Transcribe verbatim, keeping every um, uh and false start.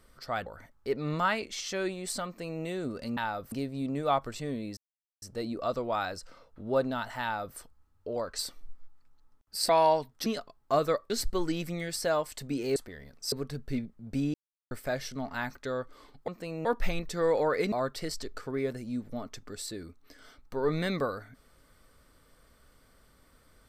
tried before. It might show you something new and have, give you new opportunities that you otherwise would not have. Orcs. So, any other, just believe in yourself to be able to be, be a professional actor, or something, or painter, or any artistic career that you want to pursue. But remember,